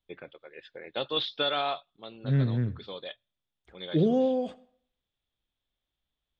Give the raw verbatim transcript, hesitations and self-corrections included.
デカとかですかね。だとしたら、真ん中のうんうん。服装でお願いします。おー、